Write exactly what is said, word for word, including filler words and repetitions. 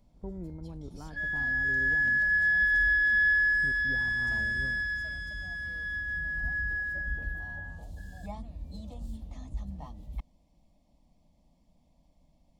พรุ่งนี้มันวันหยุดราชการนะรู้หรือยังหยุดยาวด้วย약 이백 미터 전방